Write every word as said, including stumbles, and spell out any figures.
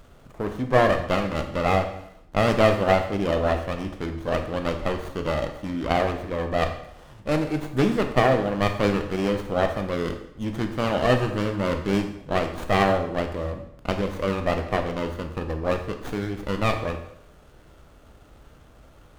Of course, you brought up Donut, but I, I think that was the last video I watched on YouTube, like one they posted a few hours ago about. And it's these are probably one of my favorite videos to watch on the YouTube channel, other than the big, like, style, like, uh, I guess everybody probably knows them for the Worth It series, or not Worth